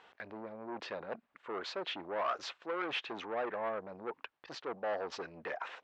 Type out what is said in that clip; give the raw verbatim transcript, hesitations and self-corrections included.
and the young lieutenant, for such he was, flourished his right arm and looked pistol balls in death.